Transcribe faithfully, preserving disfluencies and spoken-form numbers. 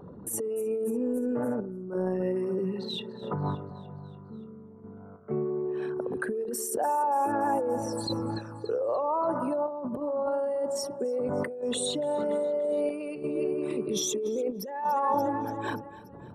saying much. I'm criticized, but all your bullets ricochet. You shoot me down,